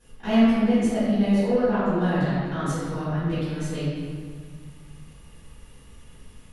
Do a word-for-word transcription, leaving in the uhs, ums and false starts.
I am convinced that he knows all about the murder, answered Poirot ambiguously.